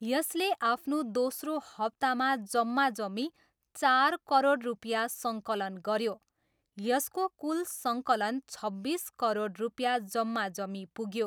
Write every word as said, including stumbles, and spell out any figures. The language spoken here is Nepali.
यसले आफ्नो दोस्रो हप्तामा जम्माजम्मी चार करोड रुपियाँ सङ्कलन गऱ्यो, यसको कुल सङ्कलन छब्बिस करोड रुपियाँ जम्माजम्मी पुग्यो।